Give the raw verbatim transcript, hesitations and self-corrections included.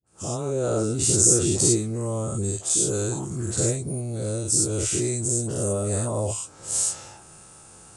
Ja, ich verstehe nur mit äh, Getränken äh, zu verstehen sind, aber wir haben auch